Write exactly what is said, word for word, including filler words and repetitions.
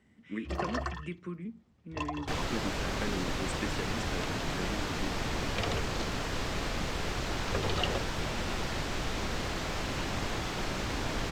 Oui. Comment tu dépollues une une voiture? Oui, donc tu appelles au au spécialiste, heu,